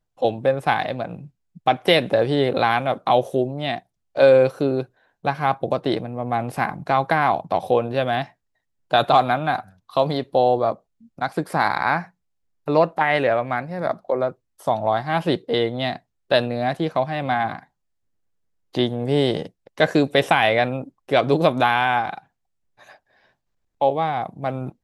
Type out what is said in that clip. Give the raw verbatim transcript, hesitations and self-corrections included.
ผมเป็นสายเหมือนบัดเจ็ตแต่พี่ร้านแบบเอาคุ้มเนี่ยเออคือราคาปกติมันประมาณสามเก้าเก้าต่อคนใช่ไหมแต่ตอนนั้นอ่ะเขามีโปรแบบนักศึกษาลดไปเหลือประมาณแค่แบบคนละสองร้อยห้าสิบเองเนี่ยแต่เนื้อที่เขาให้มาจริงพี่ก็คือไปใส่กันเกือบทุกสัปดาห์เพราะว่ามัน